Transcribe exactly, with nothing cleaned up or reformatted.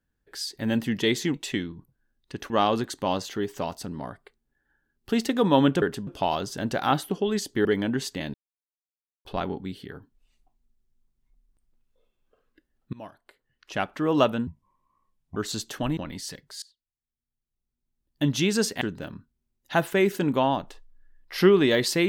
and then through J C two to rouse expository thoughts on Mark. Please take a moment to pause and to ask the Holy Spirit to bring understanding. Apply what we hear. Mark, chapter eleven, verses twenty to twenty-six. And Jesus answered them, "Have faith in God. Truly I say